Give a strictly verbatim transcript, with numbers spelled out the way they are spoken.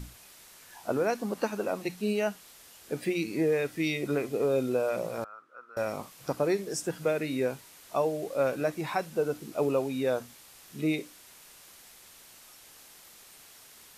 الولايات المتحدة الأمريكية في في التقارير الاستخبارية أو التي حددت الأولويات